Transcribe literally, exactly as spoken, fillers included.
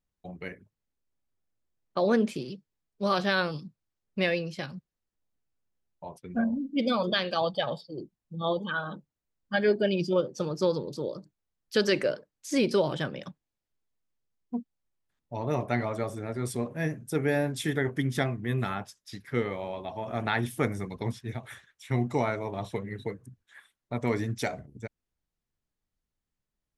烘焙。好问题，我好像没有印象。哦，真的哦。去那种蛋糕教室，然后他他就跟你说怎么做怎么做，就这个自己做好像没有。哦，那种蛋糕教室，他就说，哎、这边去那个冰箱里面拿几克哦，然后呃拿一份什么东西啊，全部过来都把它混一混，那都已经讲了这样。